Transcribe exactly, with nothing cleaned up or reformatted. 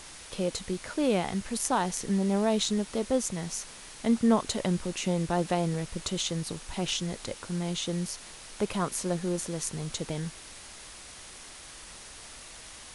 care to be clear and precise in the narration of their business, and not to importune by vain repetitions or passionate declamations the counsellor who is listening to them.